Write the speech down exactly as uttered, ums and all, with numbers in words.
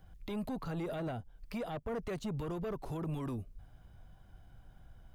टिंकू खाली आला की आपण त्याची बरोबर खोड मोडू.